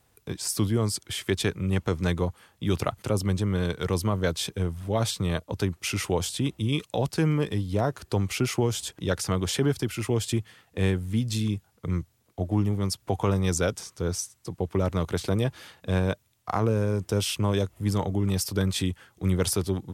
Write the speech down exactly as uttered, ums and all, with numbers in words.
studiując w świecie niepewnego jutra. Teraz będziemy rozmawiać właśnie o tej przyszłości i o tym, jak tą przyszłość, jak samego siebie w tej przyszłości widzi, ogólnie mówiąc, pokolenie Z, to jest to popularne określenie, ale też no, jak widzą ogólnie studenci Uniwersytetu